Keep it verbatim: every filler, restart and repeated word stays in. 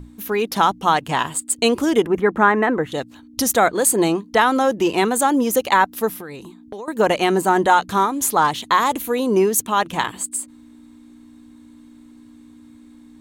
Free top podcasts included with your Prime membership. To start listening, download the Amazon Music app for free or go to amazon.com slash ad-free news podcasts.